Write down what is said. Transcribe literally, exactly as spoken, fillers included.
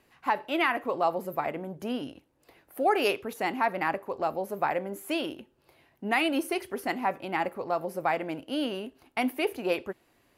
have inadequate levels of vitamin D. forty-eight percent have inadequate levels of vitamin C. ninety-six percent have inadequate levels of vitamin E, and fifty-eight percent